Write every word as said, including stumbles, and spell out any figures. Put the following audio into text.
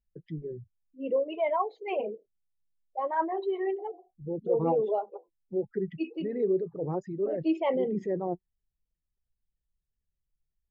ठीक है। हीरोइन है ना उसमें, क्या नाम है उस हीरोइन का? वो जो भी प्रभास, होगा। वो कृति, कृति नहीं नहीं वो तो प्रभास हीरो है, कृति सेनन। कृति सेनन।